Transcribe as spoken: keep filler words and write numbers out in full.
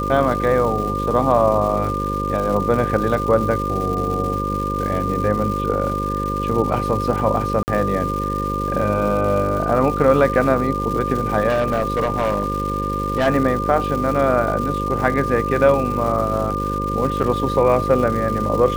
فاهمك ايوه، وبصراحة يعني ربنا يخلي لك والدك و يعني دايما تش- تشوفه بأحسن صحة وأحسن حال يعني. آه، أنا ممكن أقول لك أنا مين قدوتي في الحياة. أنا بصراحة يعني ما ينفعش إن أنا نذكر حاجة زي كده وما ما أقولش الرسول صلى الله عليه وسلم، يعني ما أقدرش